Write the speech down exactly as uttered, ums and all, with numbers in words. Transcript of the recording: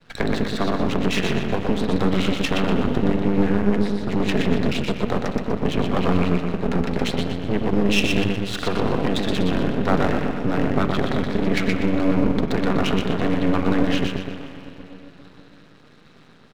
Krajcie chcą, żeby się wokół standardy życia, zwróciliśmy też te podatki, ponieważ uważamy, że te podatki też nie powinniśmy, skoro jesteśmy dalej najbardziej atrakcyjniejszą gminą tutaj dla naszej gminy, nie mamy najwyższych